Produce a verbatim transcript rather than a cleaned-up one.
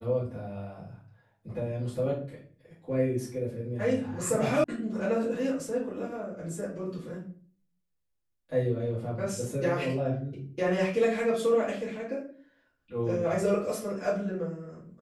اللي هو انت انت مستواك كويس كده، فاهمني ايوه، يعني بس انا حق. بحاول. انا هي اصل هي كلها اجزاء برضه، فاهم؟ ايوه ايوه فاهمك، بس بس يعني والله يا ابني. يعني احكي لك حاجه بسرعه، اخر حاجه. قول. آه عايز اقول لك اصلا قبل ما